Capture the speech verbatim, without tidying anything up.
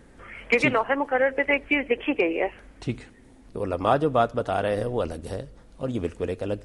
क्योंकि लौहे मुकर्रर पे तो एक चीज लिखी गई है। ठीक, तो उलमा जो बात बता रहे हैं वो अलग है और ये बिल्कुल एक अलग